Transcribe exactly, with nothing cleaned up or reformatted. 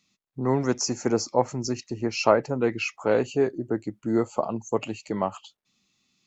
Nun wird sie für das offensichtliche Scheitern der Gespräche über Gebühr verantwortlich gemacht.